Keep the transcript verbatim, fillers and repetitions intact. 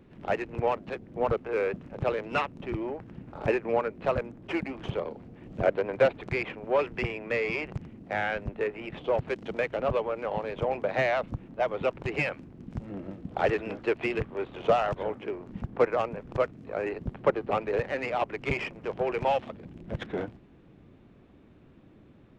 I didn't want to, want to uh, tell him not to. I didn't want to tell him to do so. That an investigation was being made, and if he saw fit to make another one on his own behalf, that was up to him. Mm-hmm. I didn't uh, feel it was desirable to put it on put uh, put it under any obligation to hold him off of it. That's good.